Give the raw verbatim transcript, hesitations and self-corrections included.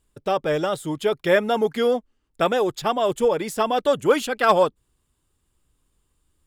કરતાં પહેલાં સૂચક કેમ ન મૂક્યું? તમે ઓછામાં ઓછું અરીસામાં તો જોઈ શક્યા હોત.